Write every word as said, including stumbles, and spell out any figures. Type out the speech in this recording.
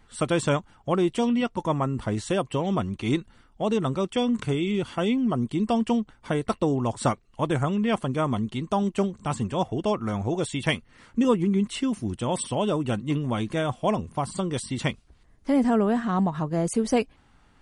實際上，我哋將呢一個嘅問題寫入咗文件，我哋能夠將佢喺文件當中係得到落實。我哋喺呢一份嘅文件當中達成咗好多良好嘅事情，呢個遠遠超乎咗所有人認為嘅可能發生嘅事情。請你透露一下幕後嘅消息。